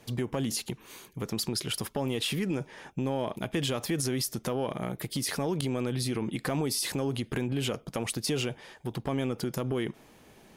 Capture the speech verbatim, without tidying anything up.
с биополитики в этом смысле, что вполне очевидно, но, опять же, ответ зависит от того, какие технологии мы анализируем и кому эти технологии принадлежат, потому что те же вот упомянутые тобой